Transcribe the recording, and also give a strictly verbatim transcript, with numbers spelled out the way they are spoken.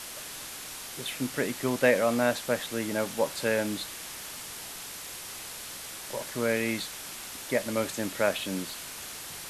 There's some pretty cool data on there, especially, you know, what terms, what queries get the most impressions.